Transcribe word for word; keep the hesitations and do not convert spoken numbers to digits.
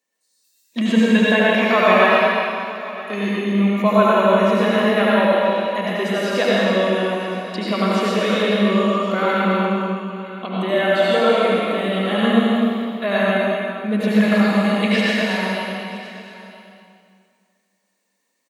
Ligesom den, der kan godt være øh, i nogle forhold, hvor det er det der, hvor at det der sker noget, de kommer til at gå ind i noget, gøre noget, om det er at slå, om det er noget andet, øh, men så kan der komme en ekstra